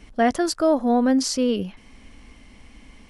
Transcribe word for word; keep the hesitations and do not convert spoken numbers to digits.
Let us go home and see.